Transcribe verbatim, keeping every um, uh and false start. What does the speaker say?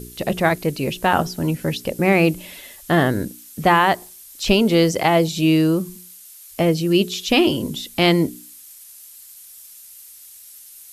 attracted to your spouse when you first get married. Um, that changes as you as you each change. And